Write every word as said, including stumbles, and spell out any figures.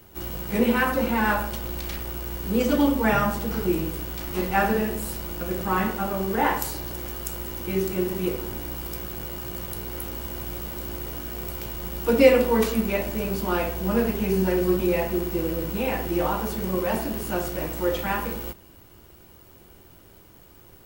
You're going to have to have reasonable grounds to believe that evidence of the crime of arrest is in the vehicle. But then, of course, you get things like, one of the cases I was looking at, who was dealing with Gantt, the officer who arrested the suspect for a traffic